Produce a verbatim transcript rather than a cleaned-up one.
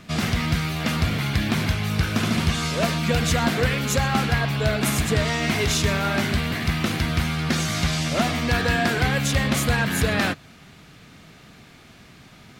A gunshot rings out at the station. Another urchin snaps out.